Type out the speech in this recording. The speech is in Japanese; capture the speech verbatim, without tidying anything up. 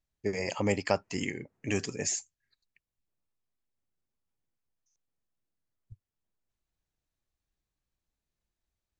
えーアメリカっていうルートです。